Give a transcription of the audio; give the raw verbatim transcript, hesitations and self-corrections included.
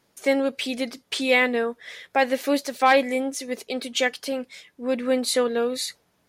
Then repeated piano by the first violins with interjecting woodwind solos.